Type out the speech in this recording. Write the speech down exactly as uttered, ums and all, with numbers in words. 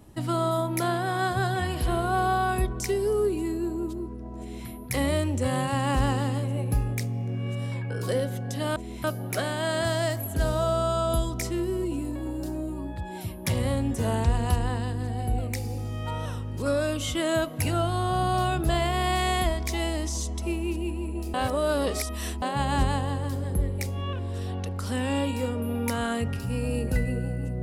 Give all my heart to you, and I lift up my soul to you, and I worship your majesty. I was I declare you're my King.